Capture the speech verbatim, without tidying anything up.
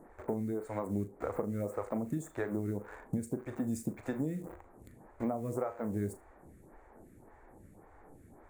по эн дэ эс у нас будет оформляться автоматически, я говорил, вместо пятидесяти пяти дней на возврат эн дэ эс